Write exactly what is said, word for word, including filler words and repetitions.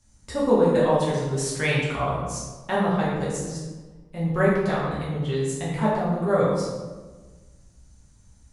took away the altars of the strange gods and the high places, and break down the images and cut down the groves.